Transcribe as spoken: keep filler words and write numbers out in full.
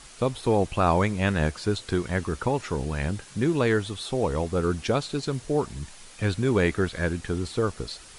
Subsoil plowing annexes to agricultural land new layers of soil that are just as important as new acres added to the surface.